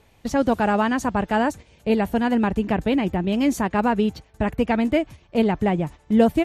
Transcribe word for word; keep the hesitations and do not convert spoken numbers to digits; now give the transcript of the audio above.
autocaravanas aparcadas en la zona del Martín Carpena y también en Sacaba Beach, prácticamente en la playa. Lo cierto